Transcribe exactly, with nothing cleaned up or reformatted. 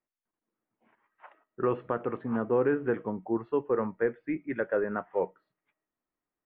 Los patrocinadores del concurso fueron Pepsi y la cadena Fox.